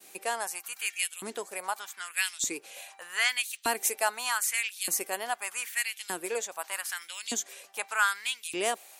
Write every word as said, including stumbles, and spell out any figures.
Να ζητείτε η διαδρομή των χρημάτων στην οργάνωση. Δεν έχει υπάρξει καμία ασέλγεια σε κανένα παιδί. Φέρεται να δήλωσε ο πατέρας Αντώνιος και προανήγγειλε